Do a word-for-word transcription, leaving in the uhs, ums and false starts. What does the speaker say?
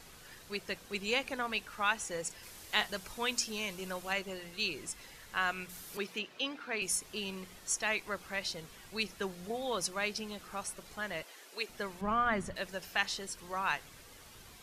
with the with the economic crisis at the pointy end in the way that it is, um, with the increase in state repression, with the wars raging across the planet, with the rise of the fascist right,